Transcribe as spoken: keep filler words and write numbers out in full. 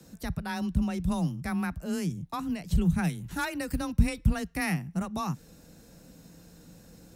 จับดามทำไมพงกำมับเอ้ยอ๋อเนี่ยฉลุให้ให้ในขนมเพจเพลย์แก่ระบอบ